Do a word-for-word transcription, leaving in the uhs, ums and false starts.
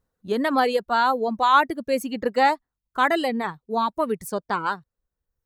என்ன மாரியப்பா உன் பாட்டுக்கு பேசிக்கிட்டு இருக்க? கடல் என்ன உன் அப்பன் வீட்டு சொத்தா?